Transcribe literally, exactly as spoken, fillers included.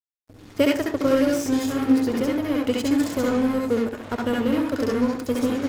Текст по поводу с иностранными студентами о причинах силового выбора, о проблемах, которые могут возникнуть